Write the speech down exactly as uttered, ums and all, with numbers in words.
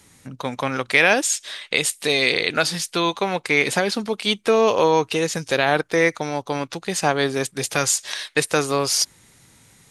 con, con lo que eras. Este, no sé si tú como que sabes un poquito o quieres enterarte, como, como tú que sabes de, de estas, de estas dos.